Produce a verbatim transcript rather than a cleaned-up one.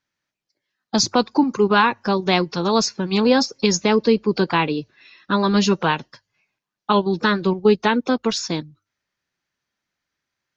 Es pot comprovar que el deute de les famílies és deute hipotecari, en la major part, al voltant d'un vuitanta per cent.